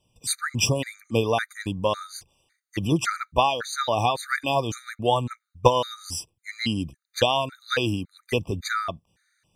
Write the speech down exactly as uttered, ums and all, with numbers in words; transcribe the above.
Spring training may lack any buzz. If you're trying to buy or sell a house right now, there's only one buzz you need. John Leahy, get the job.